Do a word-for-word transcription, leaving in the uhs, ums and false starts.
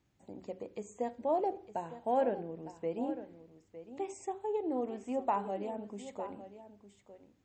که به استقبال بهار و نوروز بریم، قصه های نوروزی و بهاری هم گوش کنیم.